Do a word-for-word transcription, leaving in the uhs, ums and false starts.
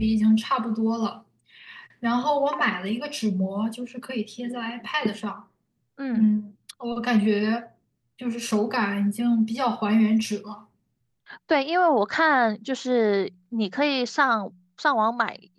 已经差不多了。然后我买了一个纸膜，就是可以贴在 iPad 上。嗯，嗯，我感觉就是手感已经比较还原纸了。对，因为我看就是你可以上上网买